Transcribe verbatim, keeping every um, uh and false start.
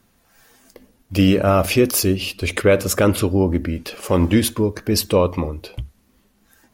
Die A vierzig durchquert das ganze Ruhrgebiet von Duisburg bis Dortmund.